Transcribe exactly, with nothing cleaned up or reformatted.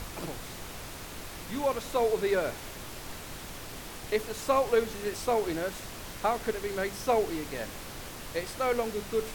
You are the salt of the earth. If the salt loses its saltiness, how can it be made salty again? It's no longer good